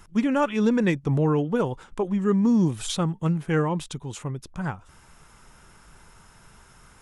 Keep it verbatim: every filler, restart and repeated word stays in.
We do not eliminate the moral will, but we remove some unfair obstacles from its path.